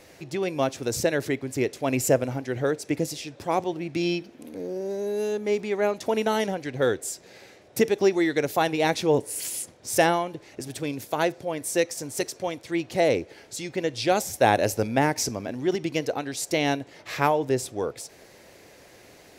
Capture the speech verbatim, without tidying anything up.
doing much with a center frequency at twenty-seven hundred hertz because it should probably be uh, maybe around twenty-nine hundred hertz. Typically, where you're going to find the actual sound is between five point six and six point three K. So you can adjust that as the maximum and really begin to understand how this works.